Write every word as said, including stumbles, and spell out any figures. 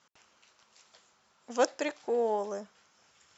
вот приколы